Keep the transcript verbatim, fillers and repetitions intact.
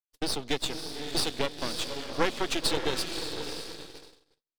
This will get you. This is a gut punch. Ray Pritchard said this.